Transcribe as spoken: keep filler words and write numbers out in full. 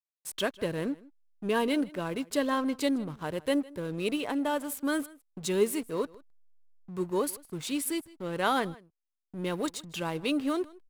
انسٹرکٹرن میانین گاڑِ چلاونہٕ چن مہارتن تعمیری اندازس منٛز جٲیزٕ ہیوٚت، بہٕ گوس خوشی سۭتۍ حٲران۔ مےٚ وُچھ ڈرایونگ ہُنٛد